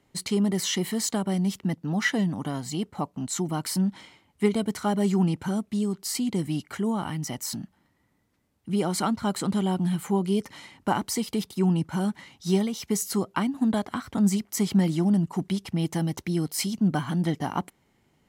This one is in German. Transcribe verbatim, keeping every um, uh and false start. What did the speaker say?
Systeme des Schiffes dabei nicht mit Muscheln oder Seepocken zuwachsen, will der Betreiber Uniper Biozide wie Chlor einsetzen. Wie aus Antragsunterlagen hervorgeht, beabsichtigt Uniper, jährlich bis zu hundertachtundsiebzig Millionen Kubikmeter mit Bioziden behandelte Abwasser